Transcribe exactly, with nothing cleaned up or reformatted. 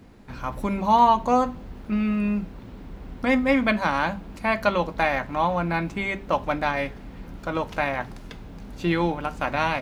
นะครับคุณพ่อก็อืมไม่ไม่มีปัญหาแค่กระโหลกแตกเนาะวันนั้นที่ตกบันไดกระโหลกแตกชิลรักษาได้